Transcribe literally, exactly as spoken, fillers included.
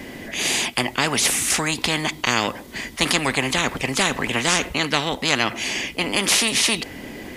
And I was freaking out, thinking we're going to die, we're going to die, we're going to die. And the whole, you know, and, and she, she